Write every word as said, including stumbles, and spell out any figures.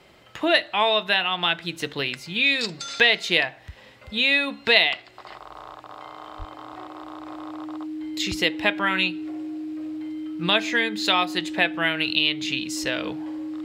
Put all of that on my pizza, please. You betcha. You bet. She said pepperoni, mushroom, sausage, pepperoni, and cheese, so...